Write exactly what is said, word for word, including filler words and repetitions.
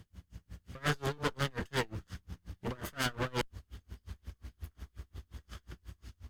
But that's a little bit later too. You might find a way.